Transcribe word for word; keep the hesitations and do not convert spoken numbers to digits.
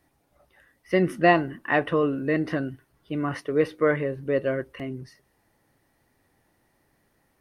Since then I've told Linton he must whisper his bitter things.